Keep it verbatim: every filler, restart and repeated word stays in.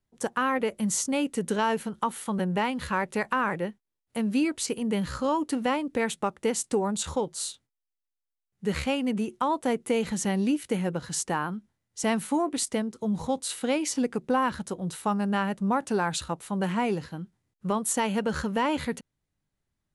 de aarde en sneed de druiven af van den wijngaard der aarde, en wierp ze in den grote wijnpersbak des toorns Gods. Degenen die altijd tegen zijn liefde hebben gestaan, zijn voorbestemd om Gods vreselijke plagen te ontvangen na het martelaarschap van de heiligen, want zij hebben geweigerd